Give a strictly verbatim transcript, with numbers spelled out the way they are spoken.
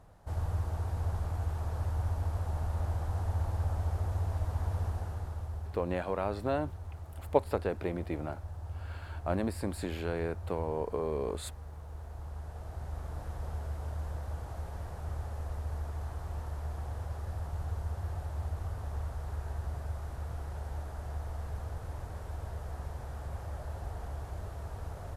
To nehorázne, v podstate aj primitívne. A nemyslím si, že je to uh,